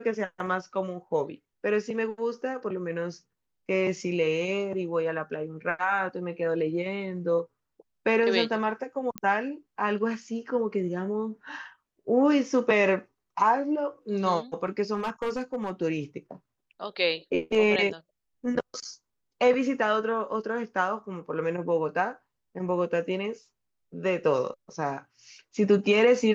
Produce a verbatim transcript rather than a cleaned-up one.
que sea más como un hobby, pero sí me gusta, por lo menos, que si leer y voy a la playa un rato y me quedo leyendo, pero Qué en Santa bello. Marta como tal, algo así como que digamos, uy, súper, hazlo, no, Ujú. porque son más cosas como turísticas. Ok, Eh, comprendo. nos- He visitado otro- otros estados, como por lo menos Bogotá. En Bogotá tienes de todo. O sea, si tú quieres ir